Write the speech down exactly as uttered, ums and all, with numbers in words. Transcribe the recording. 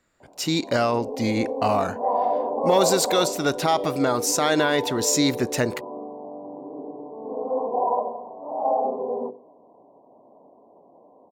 T L D R. Moses goes to the top of Mount Sinai to receive the Ten Commandments.